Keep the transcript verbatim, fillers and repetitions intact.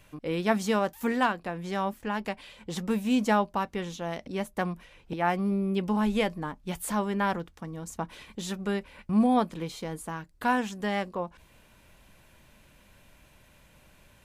Ja wzięła flagę, wzięła flagę, żeby widział papież, że jestem, ja nie była jedna, ja cały naród poniosła, żeby modlić się za każdego.